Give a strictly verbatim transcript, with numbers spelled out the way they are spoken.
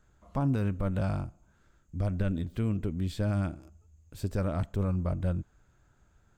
Pan daripada badan itu untuk bisa secara aturan badan